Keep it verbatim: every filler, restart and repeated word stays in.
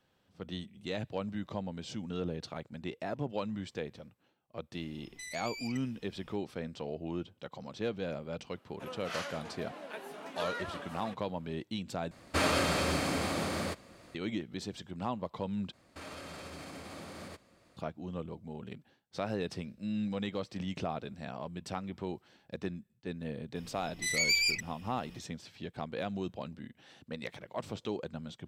Fordi ja, Brøndby kommer med syv nederlag i træk, men det er på Brøndby Stadion. Og det er uden F C K-fans overhovedet. Der kommer til at være, være tryk på, det tør jeg godt garantere. Og F C København kommer med en sejr. Det er jo ikke, hvis F C København var kommet træk uden at lukke mål ind, så havde jeg tænkt, mm, må ikke også de lige klare den her. Og med tanke på, at den, den, den sejr, de så F C København har i de seneste fire kampe, er mod Brøndby. Men jeg kan da godt forstå, at når man skal